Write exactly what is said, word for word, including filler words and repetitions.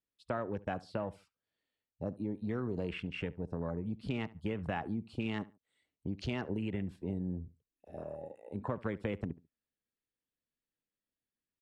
start with that self, that your your relationship with the Lord. You can't give that. You can't you can't lead in in uh, incorporate faith into